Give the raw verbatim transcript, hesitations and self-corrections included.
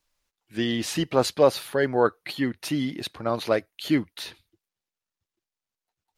The C plus plus framework Qt is pronounced like cute.